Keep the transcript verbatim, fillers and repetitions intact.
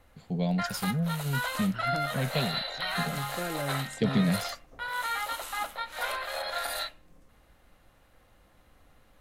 Jugábamos hace mucho tiempo. Ay, Paladins. ¿Qué opinas?